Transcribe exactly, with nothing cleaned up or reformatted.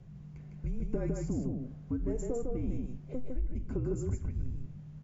Lee Dai-Soh, Vanessa Mae, and Enrique Lestari.